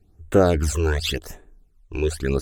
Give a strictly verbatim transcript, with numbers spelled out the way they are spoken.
Так, значит, мысленно